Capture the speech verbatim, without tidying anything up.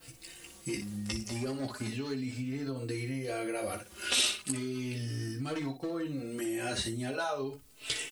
eh, digamos que yo elegiré dónde iré a grabar. El Mario Cohen me ha señalado